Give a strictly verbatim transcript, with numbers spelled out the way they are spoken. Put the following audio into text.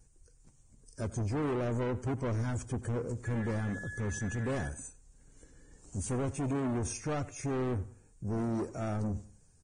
At the jury level, people have to co- condemn a person to death. And so what you do, you structure the um,